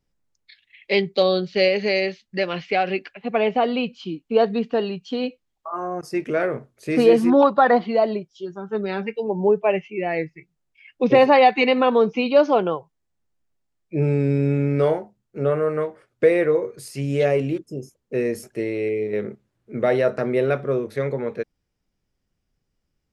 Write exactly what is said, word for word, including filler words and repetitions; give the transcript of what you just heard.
Entonces es demasiado rica. Se parece al lichi. ¿Sí has visto el lichi? Ah, sí, claro. Sí, Sí, sí, es sí. muy parecida al lichi. O sea, se me hace como muy parecida a ese. ¿Ustedes Uf. allá tienen mamoncillos o no? Mm, no, no, no, no. Pero sí hay lichis. Este, vaya, también la producción, como te